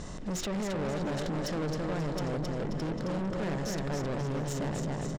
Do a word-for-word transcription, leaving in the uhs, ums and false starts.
Mister Harewood left until he was quieted, deeply impressed by what he had said.